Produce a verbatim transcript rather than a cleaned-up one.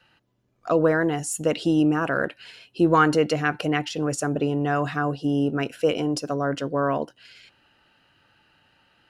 awareness that he mattered. He wanted to have connection with somebody and know how he might fit into the larger world.